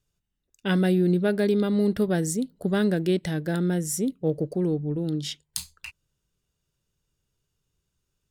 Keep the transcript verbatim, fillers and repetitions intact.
Amayuuni bagalima mu ntobazi kubanga geetaaga amazzi okukula obulungi.